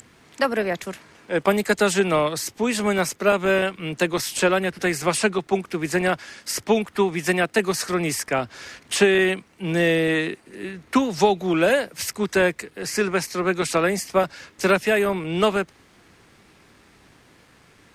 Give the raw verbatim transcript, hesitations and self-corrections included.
Dobry wieczór. Pani Katarzyno, spójrzmy na sprawę tego strzelania tutaj z waszego punktu widzenia, z punktu widzenia tego schroniska. Czy y, tu w ogóle wskutek sylwestrowego szaleństwa trafiają nowe